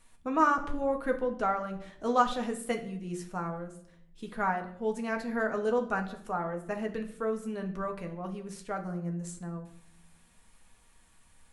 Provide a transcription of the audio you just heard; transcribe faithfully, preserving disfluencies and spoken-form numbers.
"Mamma, poor crippled darling, Elisha has sent you these flowers," he cried, holding out to her a little bunch of flowers that had been frozen and broken while he was struggling in the snow.